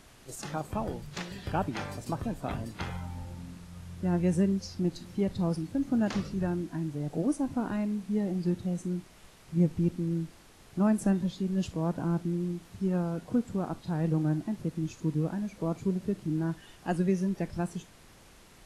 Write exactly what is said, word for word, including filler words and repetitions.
S K V. Gabi, was macht dein Verein? Ja, wir sind mit viertausendfünfhundert Mitgliedern ein sehr großer Verein hier in Südhessen. Wir bieten neunzehn verschiedene Sportarten, vier Kulturabteilungen, ein Fitnessstudio, eine Sportschule für Kinder. Also wir sind der klassische